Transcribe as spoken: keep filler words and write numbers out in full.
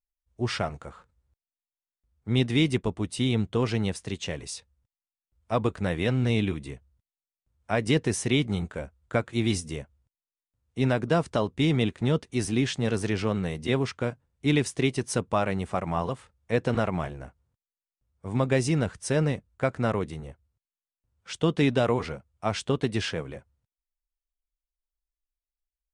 ушанках. Медведи по пути им тоже не встречались. Обыкновенные люди. Одеты средненько, как и везде. Иногда в толпе мелькнет излишне разряженная девушка или встретится пара неформалов, это нормально. В магазинах цены, как на родине. Что-то и дороже, а что-то дешевле.